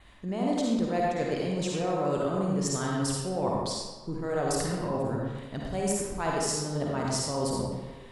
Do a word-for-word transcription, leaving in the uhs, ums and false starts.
The managing director of the English railroad owning this line was Forbes, who heard I was coming over and placed the private saloon at my disposal.